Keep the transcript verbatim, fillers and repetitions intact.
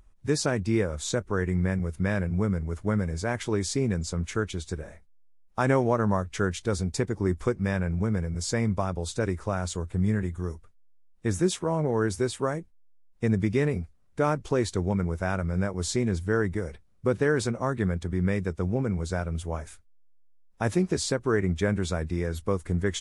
This idea of separating men with men and women with women is actually seen in some churches today. I know Watermark Church doesn't typically put men and women in the same Bible study class or community group. Is this wrong or is this right? In the beginning, God placed a woman with Adam and that was seen as very good, but there is an argument to be made that the woman was Adam's wife. I think this separating genders idea is both conviction